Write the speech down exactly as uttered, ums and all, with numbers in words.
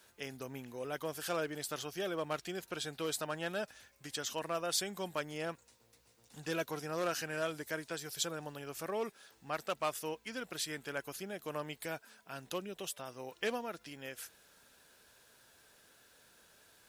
en domingo. La concejala de Bienestar Social, Eva Martínez, presentó esta mañana dichas jornadas en compañía de la coordinadora general de Cáritas Diocesana de Mondoñedo Ferrol, Marta Pazo, y del presidente de la Cocina Económica, Antonio Tostado. Eva Martínez.